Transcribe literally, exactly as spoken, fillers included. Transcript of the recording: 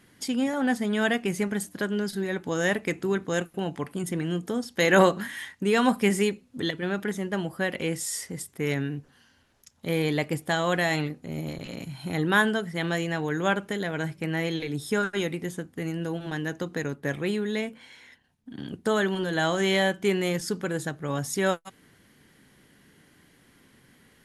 Sí, era una señora que siempre está tratando de subir al poder, que tuvo el poder como por quince minutos, pero digamos que sí, la primera presidenta mujer es este eh, la que está ahora en, eh, en el mando, que se llama Dina Boluarte. La verdad es que nadie la eligió y ahorita está teniendo un mandato pero terrible. Mm, Todo el mundo la odia, tiene súper desaprobación.